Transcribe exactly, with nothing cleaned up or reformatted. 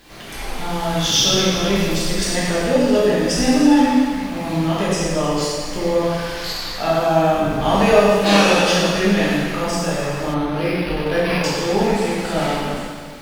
Šodien brīdījums tiks sniegta ļoti labiem iesniegumiem un attiecībā uz to audio nodošanu pirmiem konstatējot man brīdu tehniku trūkumu, cik